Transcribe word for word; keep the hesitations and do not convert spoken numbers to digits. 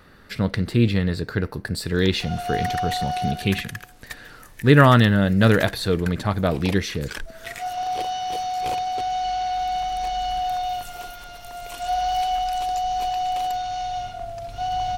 Emotional contagion is a critical consideration for interpersonal communication. Later on in another episode, when we talk about leadership,